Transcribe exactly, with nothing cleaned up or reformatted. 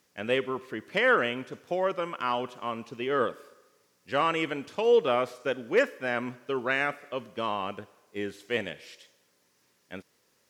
and they were preparing to pour them out onto the earth. John even told us that with them the wrath of God is finished. And